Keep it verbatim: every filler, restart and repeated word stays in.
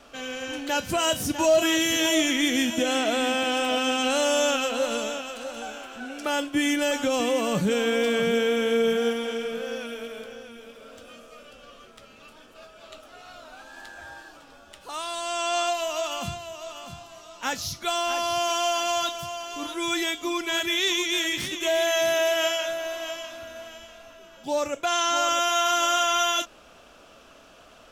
نفس بریده من بی نگاهه اشکات روی گونه ریخته غربت